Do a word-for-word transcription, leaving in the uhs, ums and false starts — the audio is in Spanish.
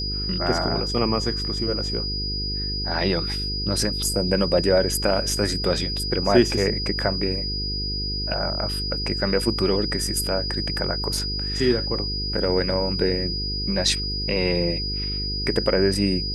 que es como la Ah, zona más exclusiva de la ciudad. ay, hombre, no sé hasta dónde nos va a llevar esta, esta situación. Esperemos a Sí, ver sí, sí. que, que cambie a, a- a que cambie a futuro porque sí está crítica la cosa. Sí, de acuerdo. Pero bueno, hombre, Ignacio, eh, ¿qué te parece si